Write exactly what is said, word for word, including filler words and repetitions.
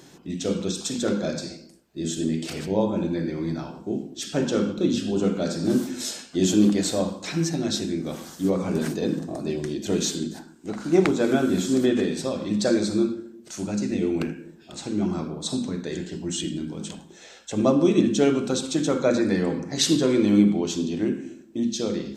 일 절부터 십칠 절까지 예수님의 계보와 관련된 내용이 나오고 십팔 절부터 이십오 절까지는 예수님께서 탄생하시는 것 이와 관련된 내용이 들어있습니다. 크게 보자면 예수님에 대해서 일 장에서는 두 가지 내용을 설명하고 선포했다 이렇게 볼 수 있는 거죠. 전반부인 일 절부터 십칠 절까지 내용, 핵심적인 내용이 무엇인지를 일 절이